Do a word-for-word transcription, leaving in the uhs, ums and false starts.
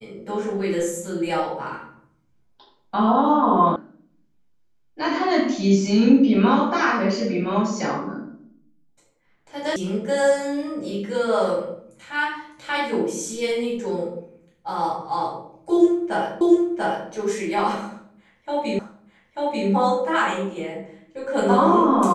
都是喂的饲料吧。哦，那它的体型比猫大还是比猫小呢？它的型跟一个它它有些那种呃呃公的公的，就是要要比要比猫大一点，就可能哦，